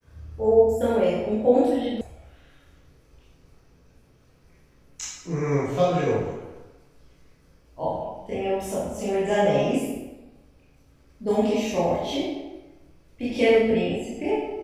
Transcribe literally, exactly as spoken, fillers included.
Opção E, um conto de... Hum, fala de novo. Ó, tem a opção Senhor dos Anéis, Dom Quixote, Pequeno Príncipe